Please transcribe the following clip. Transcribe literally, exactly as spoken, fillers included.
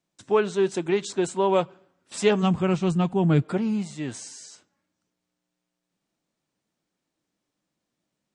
используется греческое слово, всем нам хорошо знакомое, кризис.